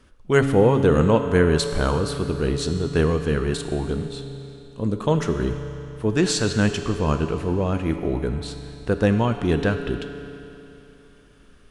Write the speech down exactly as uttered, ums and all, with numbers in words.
Wherefore there are not various powers for the reason that there are various organs. On the contrary, for this has nature provided a variety of organs, that they might be adapted.